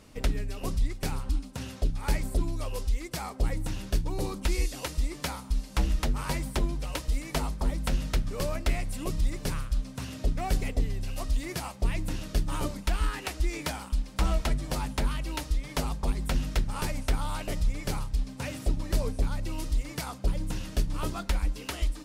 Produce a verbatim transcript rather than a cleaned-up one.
Nina mokika, I suga mokika, white. Ukina ukika, I suga ukika, white. Don't let you kika, no get in mokika, white. I will done a kika, how much you want to do kika, white. I done a kika, I suga yo, I do kika, white. I'm a graduate.